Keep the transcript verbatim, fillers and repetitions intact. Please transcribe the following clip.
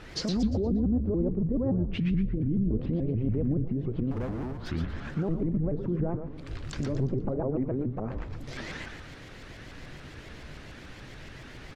São coisas do metrô. E eu poder um tipo de perigo aqui, a gente vê muito isso aqui no Brasil. Sim. Não tem que vai sujar. Nós vamos ter que pagar alguém para limpar.